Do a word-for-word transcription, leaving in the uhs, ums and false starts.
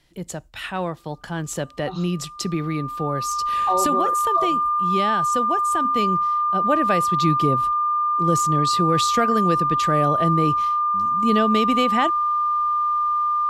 It's a powerful concept that needs to be reinforced. Over, so what's something, over. yeah, so what's something, uh, what advice would you give listeners who are struggling with a betrayal and they, you know, maybe they've had